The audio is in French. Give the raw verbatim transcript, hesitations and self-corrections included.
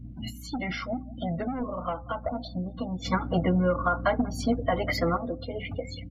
S'il échoue, il demeurera apprenti mécanicien et demeurera admissible à l'examen de qualification.